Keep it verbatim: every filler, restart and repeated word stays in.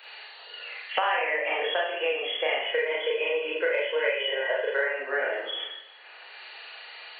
Fire and the suffocating stench prevented any deeper exploration of the burning ruins.